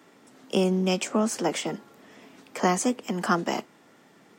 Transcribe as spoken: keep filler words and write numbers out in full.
in natural selection, classic and combat.